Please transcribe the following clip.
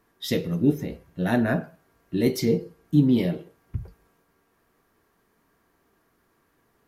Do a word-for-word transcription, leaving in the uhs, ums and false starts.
Se produce lana, leche y miel.